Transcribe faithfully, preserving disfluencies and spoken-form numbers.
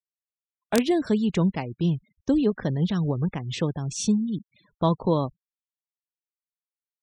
而任何一种改变都有可能让我们感受到新意，包括